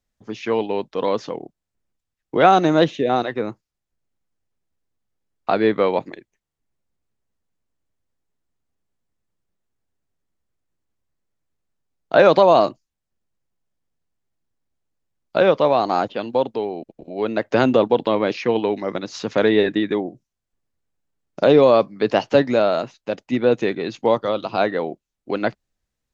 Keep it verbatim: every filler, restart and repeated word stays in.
وفي الشغل والدراسة و... ويعني ماشي يعني كده. حبيبي يا ابو حميد. ايوه طبعا. ايوه طبعا عشان برضه وانك تهندل برضه ما بين الشغل وما بين السفرية دي, دي. ايوه بتحتاج لترتيبات يجي اسبوعك ولا حاجه و... وانك